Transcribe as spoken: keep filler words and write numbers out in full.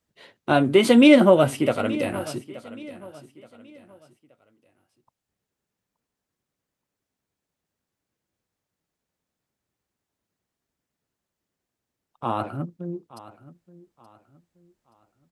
あ、電車見るの方が好きだからみたいな話。ああ、なるほどね。